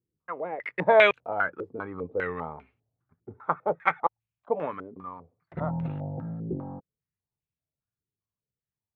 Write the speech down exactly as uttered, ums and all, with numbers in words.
Whack. All right, let's not even play around. Come on, man. No.